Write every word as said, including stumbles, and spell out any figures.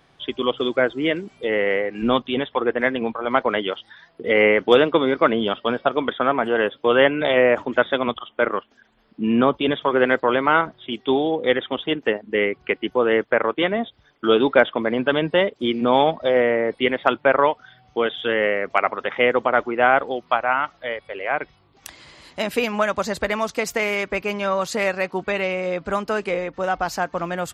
si tú los educas bien, eh, no tienes por qué tener ningún problema con ellos. Eh, pueden convivir con niños, pueden estar con personas mayores, pueden eh, juntarse con otros perros. No tienes por qué tener problema si tú eres consciente de qué tipo de perro tienes, lo educas convenientemente y no eh, tienes al perro pues eh, para proteger o para cuidar o para eh, pelear. En fin, bueno, pues esperemos que este pequeño se recupere pronto y que pueda pasar por lo menos